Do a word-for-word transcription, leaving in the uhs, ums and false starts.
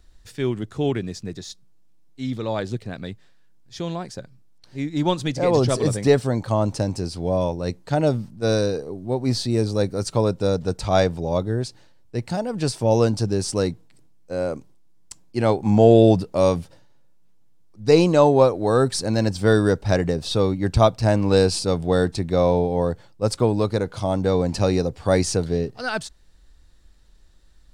field recording this and they're just evil eyes looking at me. Sean likes it. He, he wants me to yeah, get well, into trouble. It's, it's different content as well. Like kind of the what we see as like, let's call it the the Thai vloggers. They kind of just fall into this like, uh, you know, mold of they know what works and then it's very repetitive. So your top ten lists of where to go, or let's go look at a condo and tell you the price of it.